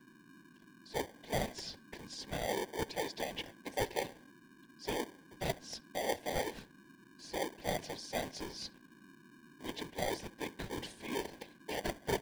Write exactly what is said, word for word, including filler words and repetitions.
So plants can smell or taste danger. Exactly. So that's all five. So plants have senses, which implies that they could feel. Yeah, but